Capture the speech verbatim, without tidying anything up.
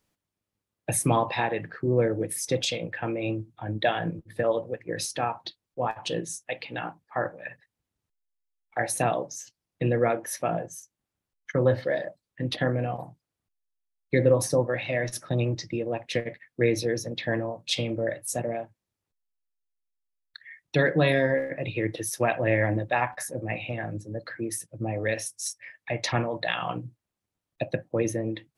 a small padded cooler with stitching coming undone, filled with your stopped watches I cannot part with. Ourselves in the rug's fuzz, proliferate and terminal. Your little silver hairs clinging to the electric razor's internal chamber, et cetera. Dirt layer adhered to sweat layer on the backs of my hands and the crease of my wrists. I tunneled down at the poisoned